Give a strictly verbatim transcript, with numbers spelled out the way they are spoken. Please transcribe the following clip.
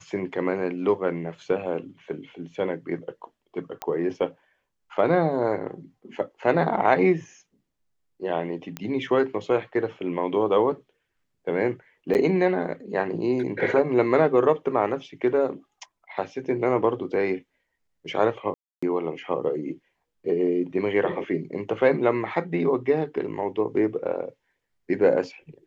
تحسّن كمان اللغة نفسها في ل في لسانك بيبقى ك بتبقى كويسة، فأنا ف فأنا عايز يعني تدّيني شوية نصايح كده في الموضوع دوّة تمام، لإن أنا يعني إيه، أنت فاهم لمّا أنا جرّبت مع نفسي كده حسّيت إن أنا برضه تايه، مش عارف هاقرا إيه والّا مش هاقرا إيه، آآ دماغي رايحة فين، أنت فاهم لمّا حد يوجّهك الموضوع بيبقى بيبقى أسهل يعني.